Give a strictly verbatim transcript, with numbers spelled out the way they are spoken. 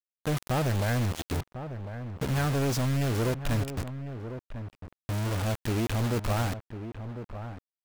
Their father married you, father married, but now there is only a little pension, and you will have to eat humble pie.